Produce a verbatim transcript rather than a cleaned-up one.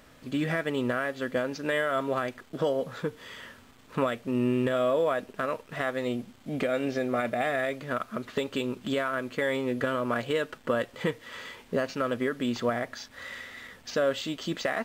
do you have any knives or guns in there? I'm like, well, I'm like, no, I, I don't have any guns in my bag. I'm thinking, yeah, I'm carrying a gun on my hip, but that's none of your beeswax. So she keeps asking